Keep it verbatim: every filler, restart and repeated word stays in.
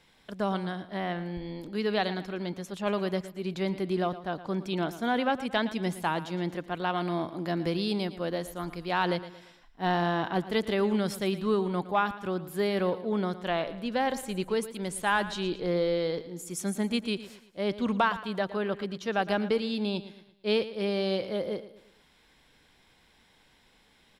Pardon, ehm, Guido Viale, naturalmente sociologo ed ex dirigente di Lotta Continua. Sono arrivati tanti messaggi mentre parlavano Gamberini e poi adesso anche Viale eh, al tre tre uno sei due uno quattro zero uno tre. Diversi di questi messaggi eh, si sono sentiti eh, turbati da quello che diceva Gamberini e... e, e